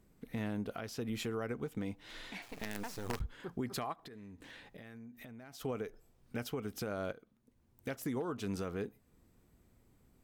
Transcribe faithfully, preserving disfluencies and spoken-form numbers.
And I said, you should write it with me. And so we talked, and and and that's what it that's what it's uh that's the origins of it.